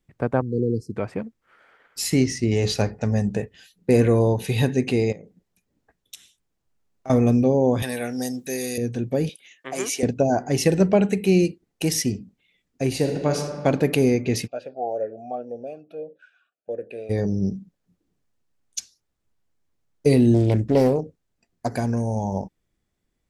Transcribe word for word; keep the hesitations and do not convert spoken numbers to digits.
Está tan mala la situación. Sí, sí, exactamente. Pero fíjate que hablando generalmente del país, hay Ujú. cierta, hay cierta parte que, que sí, hay cierta pas- parte que, que sí pasa por algún mal momento, porque mm, el empleo acá no,